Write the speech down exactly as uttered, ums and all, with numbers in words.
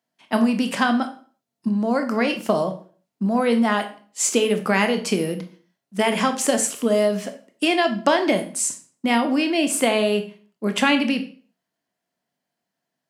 And we become more grateful, more in that state of gratitude that helps us live in abundance. Now, we may say we're trying to be